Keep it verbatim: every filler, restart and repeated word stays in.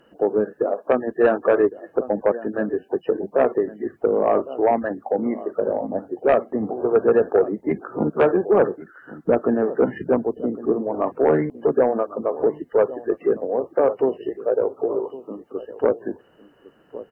povestea asta, în ideea în care există compartiment de specialitate, există alți oameni, comisii care au analizat din punct de vedere politic, într-adevăr. Dacă ne uităm și dăm puțin filmul înapoi, totdeauna când au fost situații de genul ăsta, toți cei care au fost într-o situație